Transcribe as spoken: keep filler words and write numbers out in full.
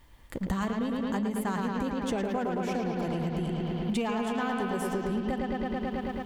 ધાર્મિક અને સાહિત્યિક ચળવળો શરૂ કરી હતી, જે આજના દિવસ સુધી